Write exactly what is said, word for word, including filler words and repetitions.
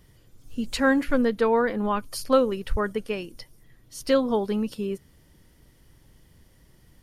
He turned from the door and walked slowly toward the gate, still holding the keys.